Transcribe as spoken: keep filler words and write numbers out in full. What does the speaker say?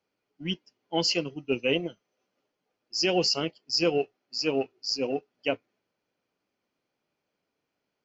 huit ancienne Route de Veynes, zéro cinq, zéro zéro zéro Gap